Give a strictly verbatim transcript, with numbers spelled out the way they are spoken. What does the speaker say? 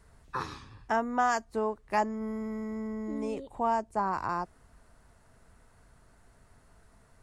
Amah cu kan nih khua caah.